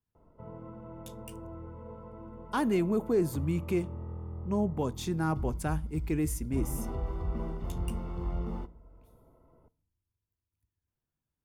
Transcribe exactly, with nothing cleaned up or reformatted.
A na-enwekwa ezumike n'ụbọchị na-abọta ekeresimesi.